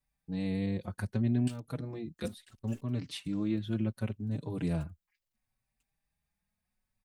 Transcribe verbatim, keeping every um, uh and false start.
Eh, acá también es una carne muy, así como con el chivo y eso es la carne oreada.